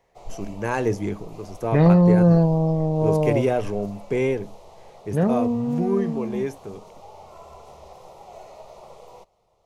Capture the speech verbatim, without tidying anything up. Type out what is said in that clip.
urinales, viejo, los estaba pateando, los quería romper, estaba no. muy molesto.